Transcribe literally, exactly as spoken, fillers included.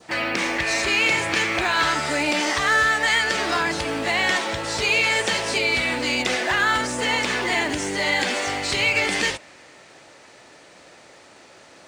She's the prom queen, I'm in the marching band. She is a cheerleader, I'm sitting in the stands. She gets the